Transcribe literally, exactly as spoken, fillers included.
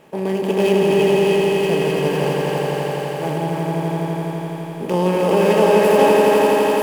Onlarınki de doğru.